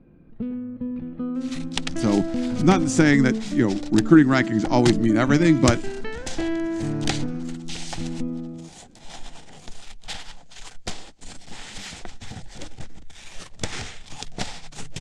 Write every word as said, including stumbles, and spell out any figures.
So I'm not saying that, you know, recruiting rankings always mean everything, but